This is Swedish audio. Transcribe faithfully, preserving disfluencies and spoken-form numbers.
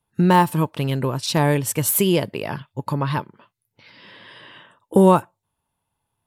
Med förhoppningen då att Cheryl ska se det och komma hem. Och